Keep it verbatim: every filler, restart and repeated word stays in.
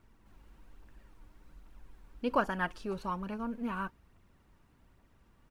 นี่กว่าจะนัดคิวซ้อมมาได้ก็ยาก